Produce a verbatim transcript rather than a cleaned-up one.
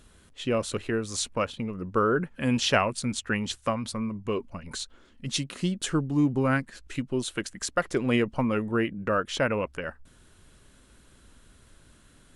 She also hears the splashing of the bird and shouts and strange thumps on the boat planks, and she keeps her blue-black pupils fixed expectantly upon the great dark shadow up there.